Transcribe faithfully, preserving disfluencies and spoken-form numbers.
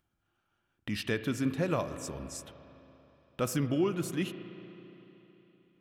Die Städte sind heller als sonst. Das Symbol des Lichts